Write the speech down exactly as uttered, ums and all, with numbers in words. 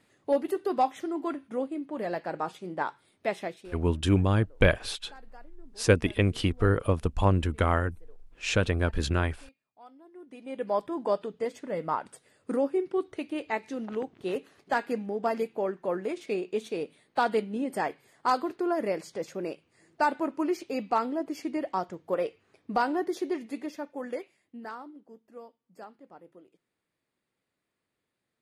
অভিযুক্ত বক্সনগর রহিমপুর এলাকার বাসিন্দা। পেশায় সে I will do my best, said the innkeeper of the Pont du Gard, shutting up his knife. অন্যান্য দিনের মতো গত তেসরা মার্চ রহিমপুর থেকে একজন লোককে তাকে মোবাইলে কল করলে সে এসে তাদের নিয়ে যায় আগরতলা রেল স্টেশনে। তারপর পুলিশ এই বাংলাদেশিদের আটক করে। বাংলাদেশিদের জিজ্ঞাসা করলে নাম গোত্র জানতে পারে পুলিশ।